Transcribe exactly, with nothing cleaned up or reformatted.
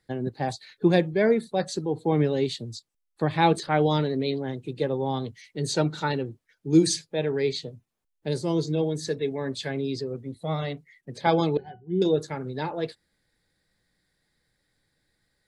in the past, who had very flexible formulations for how Taiwan and the mainland could get along in some kind of loose federation. And as long as no one said they weren't Chinese, it would be fine. And Taiwan would have real autonomy, not like